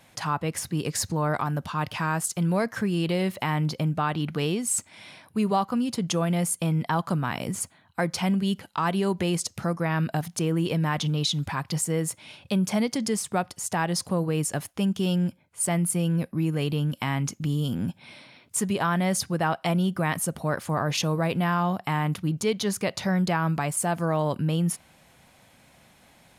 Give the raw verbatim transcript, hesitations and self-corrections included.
topics we explore on the podcast in more creative and embodied ways, we welcome you to join us in Alchemize, our ten-week audio-based program of daily imagination practices intended to disrupt status quo ways of thinking, sensing, relating, and being. To be honest, without any grant support for our show right now, and we did just get turned down by several main